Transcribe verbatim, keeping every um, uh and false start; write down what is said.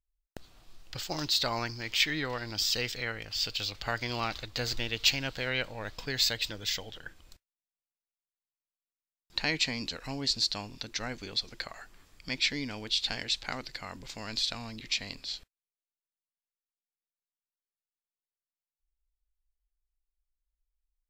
Before installing, make sure you are in a safe area, such as a parking lot, a designated chain-up area, or a clear section of the shoulder. Tire chains are always installed on the drive wheels of the car. Make sure you know which tires power the car before installing your chains.